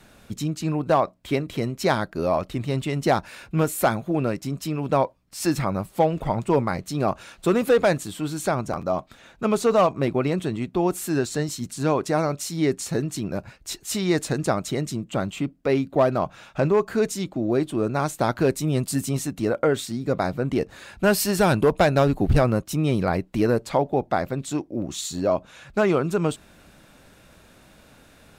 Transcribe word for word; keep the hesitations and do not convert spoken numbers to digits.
已经进入到甜甜价格哦，甜甜圈价。那么散户呢，已经进入到市场呢疯狂做买进哦。昨天费半指数是上涨的哦。那么受到美国联准局多次的升息之后，加上企业前景呢，企业成长前景转趋悲观哦，很多科技股为主的纳斯达克今年至今是跌了二十一个百分点。那事实上很多半导体股票呢，今年以来跌了超过百分之五十哦。那有人这么